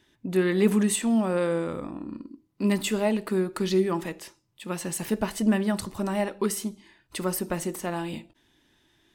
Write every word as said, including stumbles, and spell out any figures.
de l'évolution euh, naturelle que, que j'ai eue en fait. Tu vois, ça, ça fait partie de ma vie entrepreneuriale aussi, tu vois, ce passé de salarié.